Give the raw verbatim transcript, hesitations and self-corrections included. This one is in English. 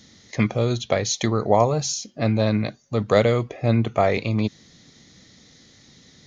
composed by Stuart Wallace, and then libretto penned by Amy.